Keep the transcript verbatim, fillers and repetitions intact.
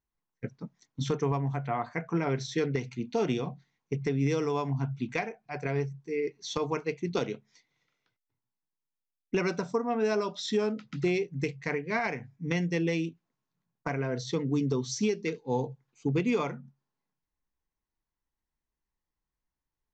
¿cierto? Nosotros vamos a trabajar con la versión de escritorio. Este video lo vamos a explicar a través de software de escritorio. La plataforma me da la opción de descargar Mendeley para la versión Windows siete o superior.